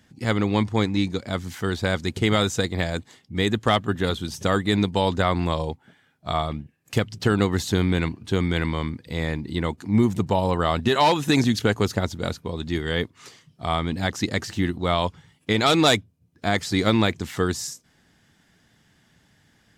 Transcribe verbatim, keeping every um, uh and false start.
having a one-point lead after the first half. They came out of the second half, made the proper adjustments, started getting the ball down low, um, kept the turnovers to a minimum, to a minimum, and you know, moved the ball around. Did all the things you expect Wisconsin basketball to do, right? Um, and actually executed well. And unlike, actually, unlike the first